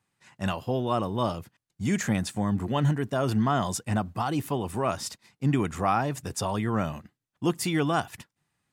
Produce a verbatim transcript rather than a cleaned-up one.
and a whole lot of love, you transformed one hundred thousand miles and a body full of rust into a drive that's all your own. Look to your left.